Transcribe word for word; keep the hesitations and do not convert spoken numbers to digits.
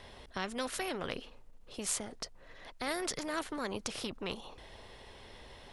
"I've no family," he said, "and enough money to keep me."